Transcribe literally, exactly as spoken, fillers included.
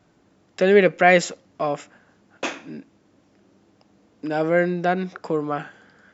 tell me the price of Navratan Korma